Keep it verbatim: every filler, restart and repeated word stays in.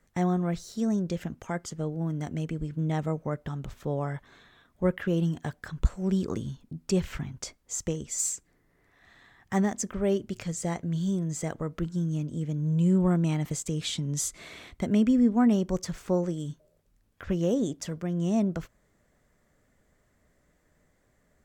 And when we're healing different parts of a wound that maybe we've never worked on before, we're creating a completely different space. And that's great because that means that we're bringing in even newer manifestations that maybe we weren't able to fully create or bring in before.